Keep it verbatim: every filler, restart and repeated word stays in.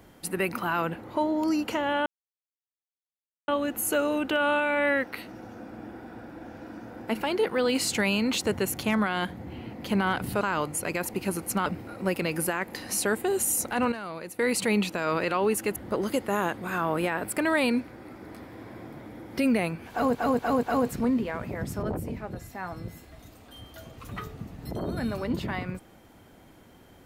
There's the big cloud. Holy cow! Oh, it's so dark! I find it really strange that this camera cannot focus clouds. I guess because it's not like an exact surface? I don't know. It's very strange though. It always gets, but look at that. Wow, yeah, it's gonna rain. Ding dang. Oh, oh, oh, oh, it's windy out here, so let's see how this sounds. Ooh, and the wind chimes.